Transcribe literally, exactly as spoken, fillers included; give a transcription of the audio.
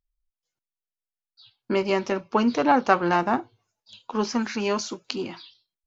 Mediante el puente La Tablada cruza el río Suquía.